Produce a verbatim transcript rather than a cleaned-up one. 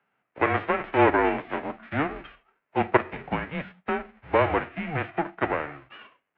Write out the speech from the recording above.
Quan es van celebrar les eleccions, el partit collista va emergir més fort que abans.